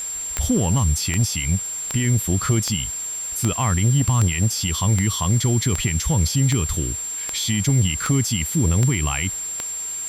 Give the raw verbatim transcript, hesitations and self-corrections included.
破浪前行，蝙蝠科技自二零一八年起航于杭州这片创新热土，始终以科技赋能未来。